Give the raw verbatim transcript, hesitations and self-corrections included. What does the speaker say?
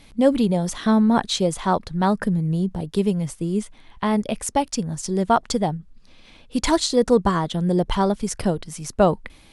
Nobody knows how much she has helped Malcolm and me by giving us these and expecting us to live up to them." He touched a little badge on the lapel of his coat as he spoke.